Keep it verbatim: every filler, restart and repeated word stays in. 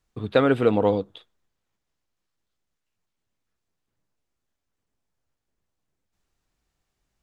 كنت بتعمل ايه في الامارات؟